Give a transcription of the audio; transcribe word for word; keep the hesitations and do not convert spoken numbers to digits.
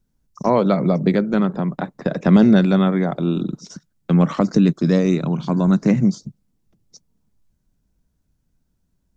اه لا لا بجد انا أتم- أت- اتمنى ان انا ارجع ل- لمرحله الابتدائي او الحضانه تاني.